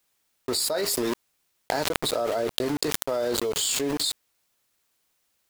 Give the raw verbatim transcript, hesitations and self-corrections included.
Precisely, atoms are identifiers or strings